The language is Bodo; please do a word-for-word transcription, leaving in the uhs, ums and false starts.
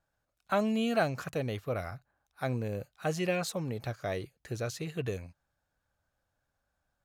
आंनि रां खाथायनायफोरा आंनो आजिरा समनि थाखाय थोजासे होदों।